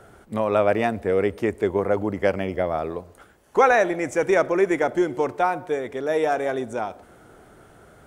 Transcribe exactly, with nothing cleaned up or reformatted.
No, la variante è orecchiette con ragù di carne di cavallo. Qual è l'iniziativa politica più importante che lei ha realizzato?